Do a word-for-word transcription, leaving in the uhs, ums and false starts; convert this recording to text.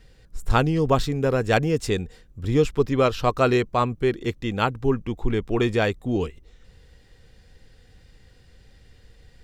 স্থানীয় বাসিন্দারা জানিয়েছেন, বৃহস্পতিবার সকালে পাম্পের একটি নাটবল্টু খুলে পড়ে যায় কুয়োয়